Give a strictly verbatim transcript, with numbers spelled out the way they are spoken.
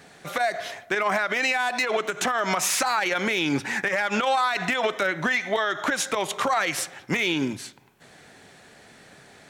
In fact, they don't have any idea what the term Messiah means. They have no idea what the Greek word Christos, Christ, means.